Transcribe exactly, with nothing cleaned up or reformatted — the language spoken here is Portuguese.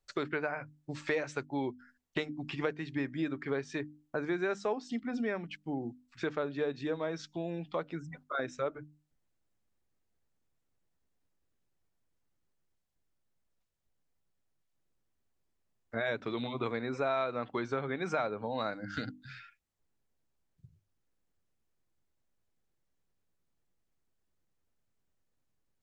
coisas, por exemplo, ah, com festa, com quem, o que vai ter de bebida, o que vai ser. Às vezes é só o simples mesmo, tipo, o que você faz no dia a dia, mas com um toquezinho a mais, sabe? É, todo mundo organizado, uma coisa organizada, vamos lá, né?